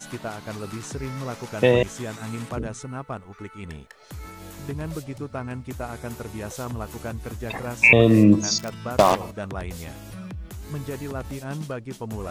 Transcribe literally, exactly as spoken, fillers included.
kita akan lebih sering melakukan pengisian angin pada senapan uklik ini. Dengan begitu tangan kita akan terbiasa melakukan kerja keras seperti mengangkat barbel dan lainnya. Menjadi latihan bagi pemula.